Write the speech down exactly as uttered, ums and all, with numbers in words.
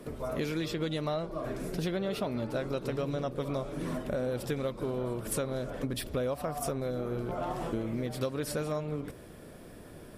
Jeżeli się go nie ma, to się go nie osiągnie, tak? Dlatego my na pewno w tym roku chcemy być w play-offach, chcemy mieć dobry sezon.